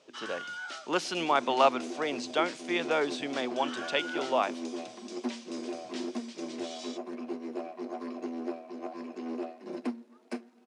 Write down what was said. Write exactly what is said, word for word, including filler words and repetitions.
today. Listen, my beloved friends, don't fear those who may want to take your life.